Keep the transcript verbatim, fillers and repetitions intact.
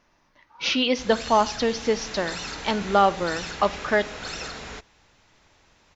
She is the foster sister and lover of Kurt